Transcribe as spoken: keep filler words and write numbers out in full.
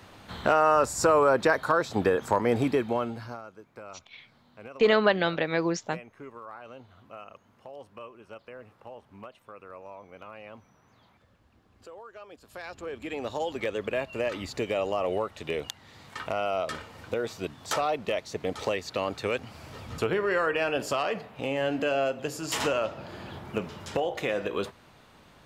Uh, so uh, Jack Carson did it for me, and he did one uh, that. Uh, Tiene un buen nombre, me gusta. Vancouver Island. Uh, Paul's boat is up there, and Paul's much further along than I am. So origami is a fast way of getting the hull together, but after that, you still got a lot of work to do. Uh, there's the side decks that have been placed onto it. So here we are down inside, and uh, this is the the bulkhead that was